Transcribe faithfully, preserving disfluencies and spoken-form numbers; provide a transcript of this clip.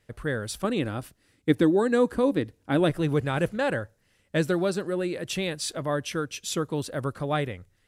prayers. Funny enough, if there were no COVID, I likely would not have met her, as there wasn't really a chance of our church circles ever colliding.